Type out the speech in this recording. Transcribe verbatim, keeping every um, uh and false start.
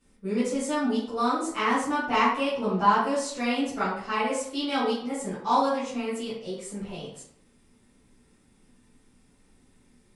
Rheumatism, weak lungs, asthma, backache, lumbago, strains, bronchitis, female weakness, and all other transient aches and pains.